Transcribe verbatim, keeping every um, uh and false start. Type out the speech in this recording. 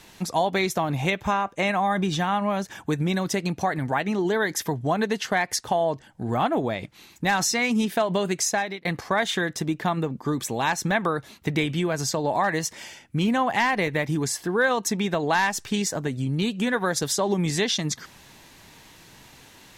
all based on hip-hop and R and B genres, with Mino taking part in writing lyrics for one of the tracks called Runaway. Now, saying he felt both excited and pressured to become the group's last member to debut as a solo artist, Mino added that he was thrilled to be the last piece of the unique universe of solo musicians